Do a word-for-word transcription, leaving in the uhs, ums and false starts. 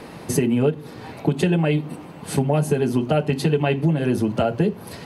seniori cu cele mai frumoase rezultate, cele mai bune rezultate.